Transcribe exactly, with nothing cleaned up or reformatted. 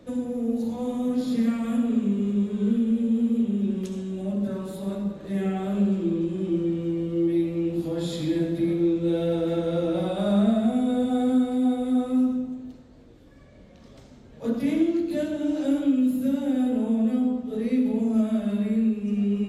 وتلك الأمثال نضربها للناس